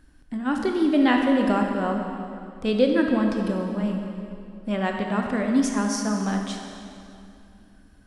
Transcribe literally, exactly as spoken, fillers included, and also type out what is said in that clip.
And often even after they got well, they did not want to go away. They liked the doctor in his house so much.